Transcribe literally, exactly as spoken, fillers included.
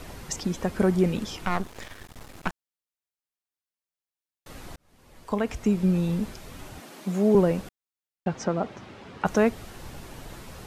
tak rodinných. A, a kolektivní vůli pracovat. A to je